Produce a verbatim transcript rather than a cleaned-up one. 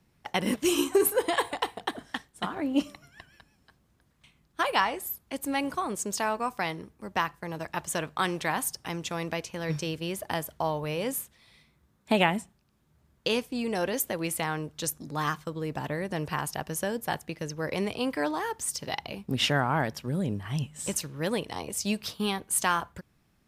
edit these. Sorry. Hi guys, it's Megan Collins from Style Girlfriend. We're back for another episode of Undressed. I'm joined by Taylor Davies as always. Hey guys. If you notice that we sound just laughably better than past episodes, that's because we're in the Anchor Labs today. We sure are. It's really nice. It's really nice. You can't stop